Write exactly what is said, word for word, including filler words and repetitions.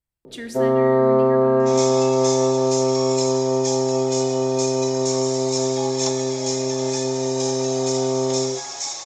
Nature center nearby.